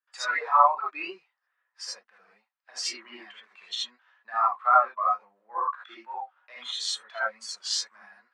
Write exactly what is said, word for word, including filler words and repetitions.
Tell you how it would be, said Billy, as he re-entered the kitchen, now crowded by the work people, anxious for tidings of a sick man.